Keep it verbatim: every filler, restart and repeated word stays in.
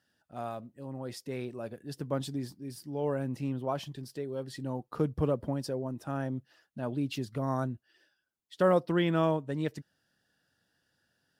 um, Illinois State, like just a bunch of these these lower end teams. Washington State, we obviously know could put up points at one time. Now Leach is gone. Start out three and oh, then you have to